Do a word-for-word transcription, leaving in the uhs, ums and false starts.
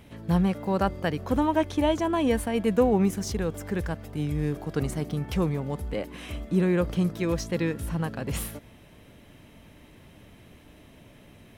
なめこだったり子供が嫌いじゃない野菜でどうお味噌汁を作るかっていうことに最近興味を持っていろいろ研究をしてる最中です。